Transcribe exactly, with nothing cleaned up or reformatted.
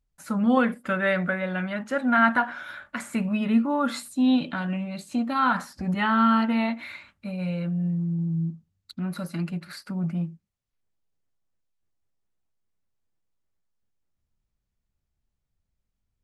Passo molto tempo della mia giornata a seguire i corsi all'università, a studiare. ehm, Non so se anche tu studi.